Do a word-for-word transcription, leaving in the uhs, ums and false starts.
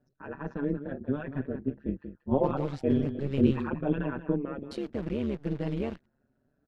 على حسب انت دماغك هتوديك فين. ما هو الحبه اللي انا قعدتهم معاك. Ci dovrei prendere